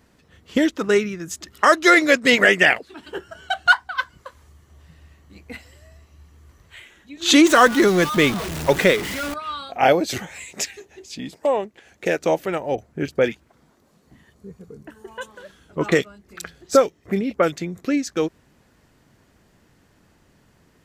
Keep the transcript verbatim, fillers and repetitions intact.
Here's the lady that's arguing with me right now. She's arguing with me. Okay. You're wrong. I was right. She's wrong. Okay, that's all for now. Oh, here's Buddy. Okay. So, if you need bunting, please go